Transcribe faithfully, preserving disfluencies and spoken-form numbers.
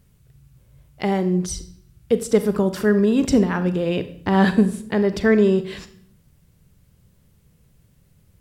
And it's difficult for me to navigate as an attorney